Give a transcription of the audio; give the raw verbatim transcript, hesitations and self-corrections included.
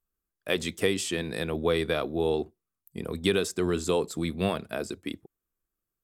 education in a way that will, you know, get us the results we want as a people.